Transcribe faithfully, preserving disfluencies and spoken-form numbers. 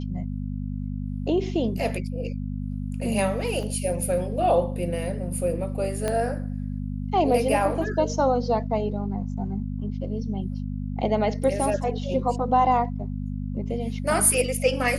né? Enfim. É, porque realmente foi um golpe, né? Não foi uma coisa É, imagina legal, quantas não. pessoas já caíram nessa, né? Infelizmente. Ainda mais por ser um site de Exatamente. roupa barata. Muita gente compra. Nossa, e eles têm mais